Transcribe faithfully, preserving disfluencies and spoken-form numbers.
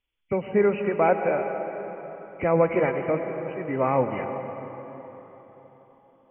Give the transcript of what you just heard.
तो फिर उसके बाद क्या हुआ कि रानी का उससे विवाह हो गया।